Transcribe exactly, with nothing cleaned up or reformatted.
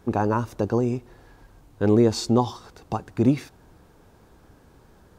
gang af de glé, en lees nocht bat grief.